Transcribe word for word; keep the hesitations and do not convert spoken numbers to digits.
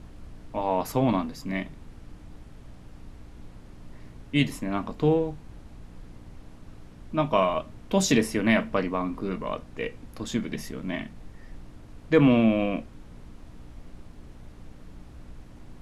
ああ、そうなんですね。いいですね。なんかと、なんか都市ですよね、やっぱりバンクーバーって都市部ですよね。でも